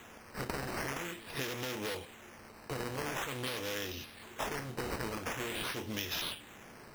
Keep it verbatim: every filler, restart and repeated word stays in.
El contrari era molt bo, però no li semblava a ell, sempre silenciós i submís.